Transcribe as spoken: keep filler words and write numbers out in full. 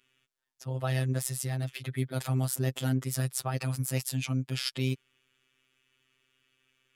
So, weil das ist ja eine P zwei P-Plattform aus Lettland, die seit zweitausendsechzehn schon besteht.